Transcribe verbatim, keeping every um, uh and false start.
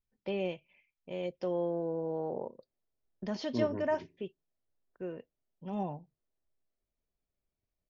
で、えっと、ナショうん、うん、ジオグラフうん。ィックの